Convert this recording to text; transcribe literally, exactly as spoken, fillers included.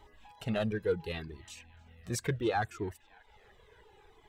can undergo damage. This could be actual